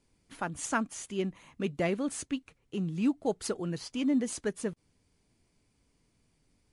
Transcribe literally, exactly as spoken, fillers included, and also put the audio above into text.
van sandsteen met duiwelspiek en leeukop se ondersteunende spitse